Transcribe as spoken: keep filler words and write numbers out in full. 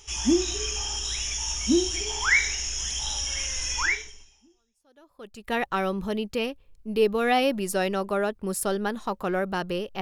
পঞ্চদশ শতিকাৰ আৰম্ভণিতে দেৱ ৰায়ে বিজয়নগৰত মুছলমানসকলৰ বাবে